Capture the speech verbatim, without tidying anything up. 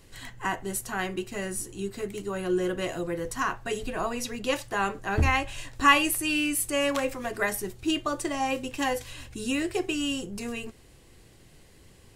at this time because you could be going a little bit over the top, but you can always regift them. Okay, Pisces, stay away from aggressive people today because you could be doing